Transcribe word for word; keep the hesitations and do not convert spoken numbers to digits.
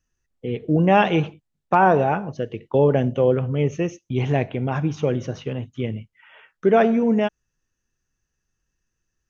Eh, una es paga, o sea, te cobran todos los meses y es la que más visualizaciones tiene. Pero hay una